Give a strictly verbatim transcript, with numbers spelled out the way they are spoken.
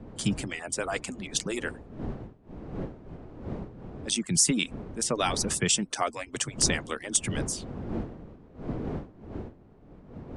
key commands that I can use later. As you can see, this allows efficient toggling between sampler instruments.